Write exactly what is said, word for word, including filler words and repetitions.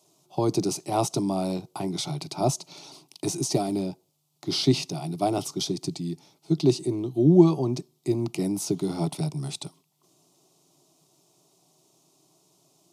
heute das erste Mal eingeschaltet hast. Es ist ja eine Geschichte, eine Weihnachtsgeschichte, die wirklich in Ruhe und in Gänze gehört werden möchte.